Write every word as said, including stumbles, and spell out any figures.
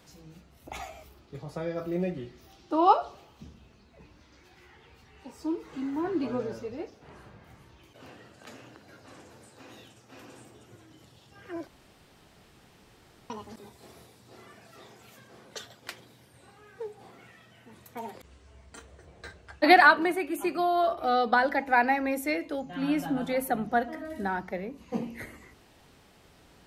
সঁচাকে কাটলি নেকি তো কচোন ইমান দিব গৈছে ৰে अगर आप में से किसी को बाल कटवाना है में से तो प्लीज मुझे संपर्क ना करें।